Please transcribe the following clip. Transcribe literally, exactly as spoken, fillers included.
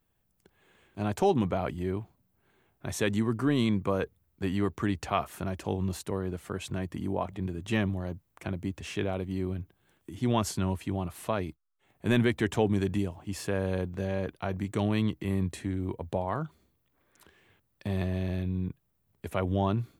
And I told him about you. I said you were green, but that you were pretty tough. And I told him the story of the first night that you walked into the gym where I kind of beat the shit out of you. And he wants to know if you want to fight. And then Victor told me the deal. He said that I'd be going into a bar, and if I won,